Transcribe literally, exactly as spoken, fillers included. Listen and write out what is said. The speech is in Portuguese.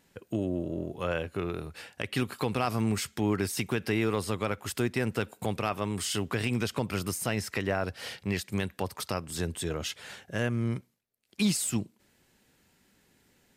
O, uh, aquilo que comprávamos por cinquenta euros agora custa oitenta, que comprávamos o carrinho das compras de cem, se calhar neste momento pode custar duzentos euros. Um, isso